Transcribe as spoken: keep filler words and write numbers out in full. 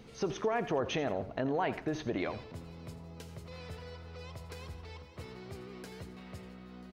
Subscribe to our channel and like this video.